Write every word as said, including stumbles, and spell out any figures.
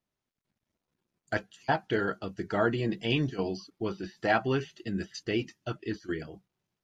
A chapter of the Guardian Angels was established in the State of Israel.